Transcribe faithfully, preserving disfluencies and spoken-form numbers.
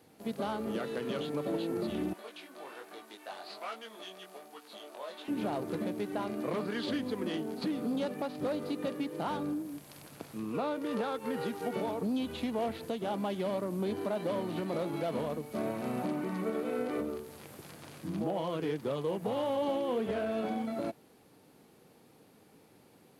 Капитан, я, конечно, пошутил. Почему же, капитан? С вами мне не по пути. Очень жалко, капитан. Разрешите мне идти? Нет, постойте, капитан. На меня глядит в упор. Ничего, что я майор, мы продолжим разговор. Море голубое